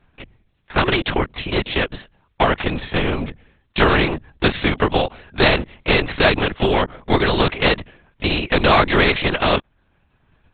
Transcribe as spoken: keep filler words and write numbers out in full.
How many tortilla chips are consumed during the Super Bowl? Then in segment four, we're going to look at the inauguration of